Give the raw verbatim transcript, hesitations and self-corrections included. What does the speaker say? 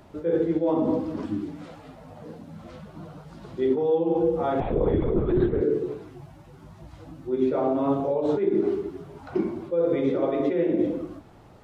fifty-one. Behold, I show you the mystery. We shall not all sleep, but we shall be changed.